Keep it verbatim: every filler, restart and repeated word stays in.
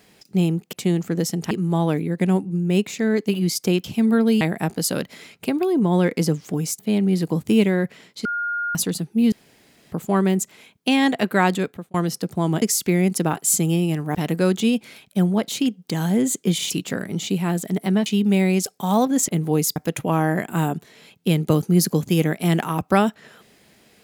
name tune for this entire Muller. You're going to make sure that you state Kimberly our episode. Kimberly Muller is a voice fan musical theater. She's a master's of music performance and a graduate performance diploma experience about singing and pedagogy. And what she does is she's a teacher, and she has an M F. She marries all of this in voice repertoire um, in both musical theater and opera.